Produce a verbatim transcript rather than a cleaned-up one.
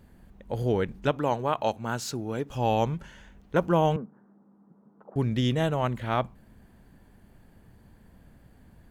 โอ้โฮ รับรองว่าออกมาสวย ผอม รับรอง หุ่นดีแน่นอนครับ